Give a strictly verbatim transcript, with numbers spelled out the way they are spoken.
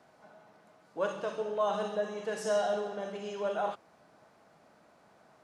واتقوا الله الذي تساءلون به والأرحام